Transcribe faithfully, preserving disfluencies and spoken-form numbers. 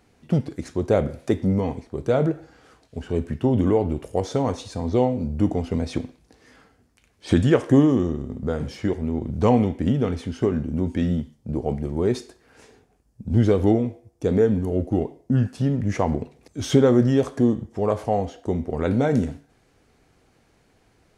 toutes exploitables, techniquement exploitables, on serait plutôt de l'ordre de trois cents à six cents ans de consommation. C'est dire que ben, sur nos, dans nos pays, dans les sous-sols de nos pays d'Europe de l'Ouest, nous avons quand même le recours ultime du charbon. Cela veut dire que pour la France comme pour l'Allemagne,